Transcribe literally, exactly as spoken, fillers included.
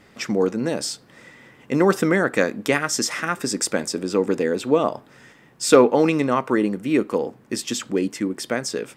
much more than this. In North America, gas is half as expensive as over there as well. So owning and operating a vehicle is just way too expensive.